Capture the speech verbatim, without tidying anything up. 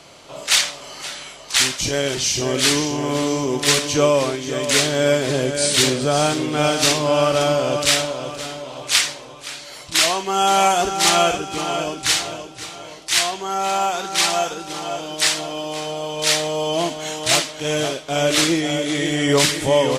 چشم‌آلود جای یک سوزن ندارد، نامرد مردم، نامرد مردم، حق علی و